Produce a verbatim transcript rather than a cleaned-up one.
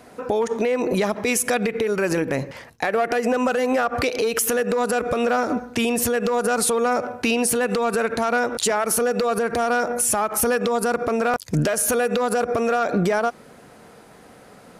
Post name, यहाँ पे इसका डिटेल रिजल्ट है। एडवर्टाइज नंबर रहेंगे आपके एक स्लैश दो हज़ार पंद्रह, तीन स्लैश दो हज़ार सोलह, तीन स्लैश दो हज़ार अठारह, चार स्लैश दो हज़ार अठारह, सात स्लैश दो हज़ार पंद्रह, दस स्लैश दो हज़ार पंद्रह, ग्यारह